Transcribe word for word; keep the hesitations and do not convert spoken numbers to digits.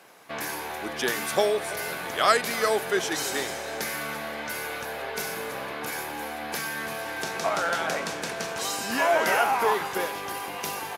with James Holtz and the I D O fishing team. All right. Yeah, oh, that's big fish.